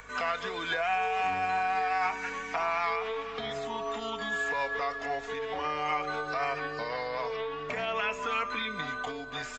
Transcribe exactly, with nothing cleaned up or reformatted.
Tá de olhar, ah, isso tudo só pra confirmar, ah, ah, que ela sempre me cobiça.